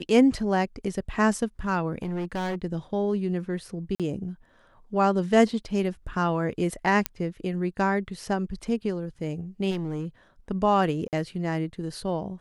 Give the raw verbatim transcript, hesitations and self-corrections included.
The intellect is a passive power in regard to the whole universal being, while the vegetative power is active in regard to some particular thing, namely, the body as united to the soul.